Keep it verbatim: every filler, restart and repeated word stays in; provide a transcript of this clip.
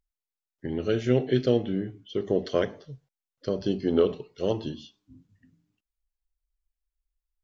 Une région étendue se contracte, tandis qu'une autre grandit.